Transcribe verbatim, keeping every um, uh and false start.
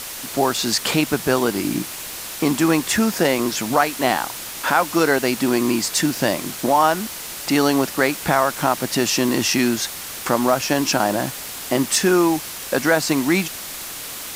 Force's capability in doing two things right now. How good are they doing these two things? One, dealing with great power competition issues from Russia and China, and two, addressing regional